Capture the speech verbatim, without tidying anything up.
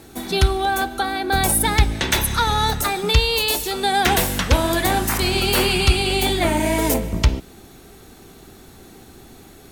You are by my side, that's all I need to know what I'm feeling.